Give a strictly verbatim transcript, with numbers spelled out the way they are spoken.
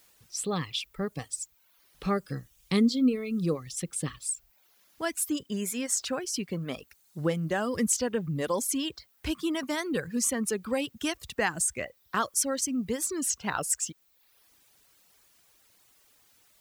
slash purpose. Parker, engineering your success. What's the easiest choice you can make? Window instead of middle seat? Picking a vendor who sends a great gift basket? Outsourcing business tasks?